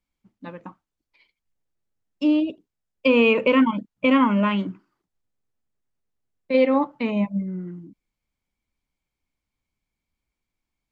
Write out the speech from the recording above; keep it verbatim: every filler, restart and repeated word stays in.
la verdad. Y eh, eran, on- eran online, pero em,